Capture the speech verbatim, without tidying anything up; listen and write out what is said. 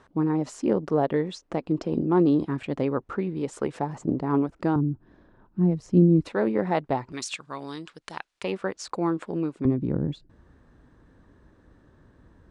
When I have sealed letters that contain money after they were previously fastened down with gum, I have seen you throw your head back, Mister Roland, with that favorite scornful movement of yours.